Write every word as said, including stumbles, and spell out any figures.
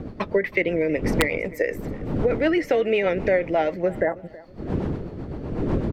awkward fitting room experiences. What really sold me on Third Love was that